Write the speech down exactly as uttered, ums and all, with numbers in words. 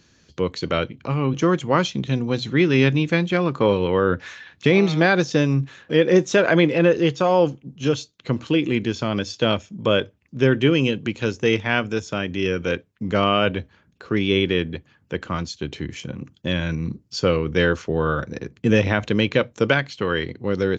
books about, oh, George Washington was really an evangelical, or James uh, Madison. It, it's, I mean, and it, it's all just completely dishonest stuff, but they're doing it because they have this idea that God created the Constitution. And so therefore they have to make up the backstory, whether